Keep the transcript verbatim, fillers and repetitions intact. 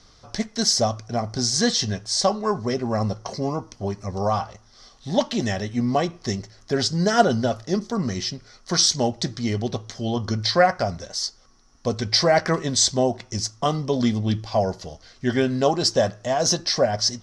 Pick this up and I'll position it somewhere right around the corner point of her eye. Looking at it, you might think there's not enough information for Smoke to be able to pull a good track on this. But the tracker in Smoke is unbelievably powerful. You're going to notice that as it tracks, it